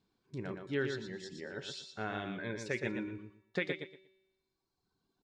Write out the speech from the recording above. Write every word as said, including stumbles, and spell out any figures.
you know, years and years and years. Um, and it's taken taken